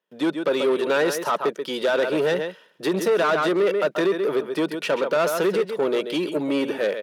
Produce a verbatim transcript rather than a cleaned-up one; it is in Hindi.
विद्युत परियोजनाएं स्थापित की जा रही हैं, जिनसे राज्य में अतिरिक्त विद्युत क्षमता सृजित होने की उम्मीद है।